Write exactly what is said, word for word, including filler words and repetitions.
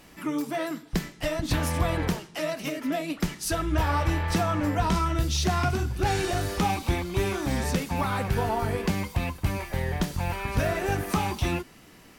Grooving, and just when it hit me, somebody turned around and shouted, play the funky music, white boy. Play the funky